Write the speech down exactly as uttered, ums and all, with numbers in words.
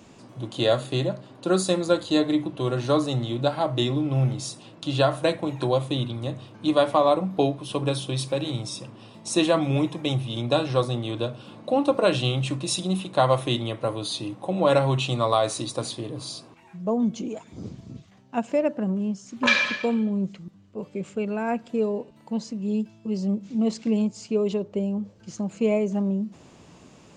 Do que é a feira, trouxemos aqui a agricultora Josenilda Rabelo Nunes, que já frequentou a feirinha e vai falar um pouco sobre a sua experiência. Seja muito bem-vinda, Josenilda. Conta pra gente o que significava a feirinha para você, como era a rotina lá às sextas-feiras. Bom dia. A feira para mim significou muito, porque foi lá que eu consegui os meus clientes que hoje eu tenho, que são fiéis a mim.